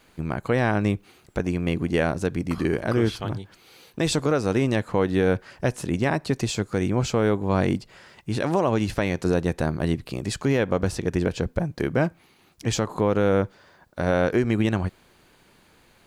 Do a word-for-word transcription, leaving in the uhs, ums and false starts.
már kajálni, pedig még ugye az ebédidő előtt. Na és akkor az a lényeg, hogy egyszer így átjött, és akkor így mosolyogva, így, és valahogy így feljött az egyetem egyébként, és akkor ebbe a beszélgetésbe csöppentőbe, és akkor ő még ugye nem hagy